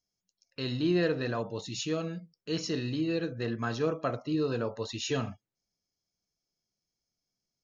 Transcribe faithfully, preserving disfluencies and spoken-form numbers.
El líder de la oposición es el líder del mayor partido de la oposición.